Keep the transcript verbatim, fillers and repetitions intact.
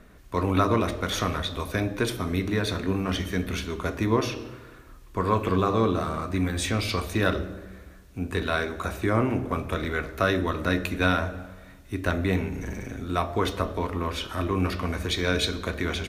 Por un lado, las personas, docentes, familias, alumnos y centros educativos. Por otro lado, la dimensión social de la educación en cuanto a libertad, igualdad, equidad y también eh, la apuesta por los alumnos con necesidades educativas especiales.